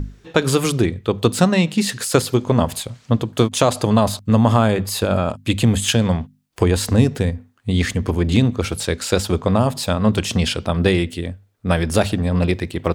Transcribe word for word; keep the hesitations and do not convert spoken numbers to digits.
Так завжди. Тобто це не якийсь ексцес виконавця. Ну, тобто часто в нас намагаються якимось чином пояснити їхню поведінку, що це ексцес виконавця. Ну, точніше, там деякі навіть західні аналітики про